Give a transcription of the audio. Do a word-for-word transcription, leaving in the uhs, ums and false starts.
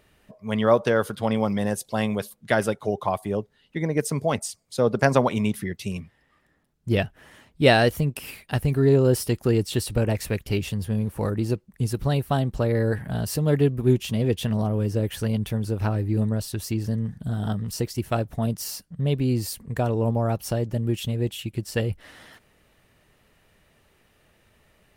when you're out there for twenty-one minutes playing with guys like Cole Caulfield, you're going to get some points. So it depends on what you need for your team. Yeah. Yeah, I think I think realistically, it's just about expectations moving forward. He's a he's a playing fine player, uh, similar to Buchnevich in a lot of ways, actually, in terms of how I view him rest of season. Um, sixty-five points. Maybe he's got a little more upside than Buchnevich, you could say.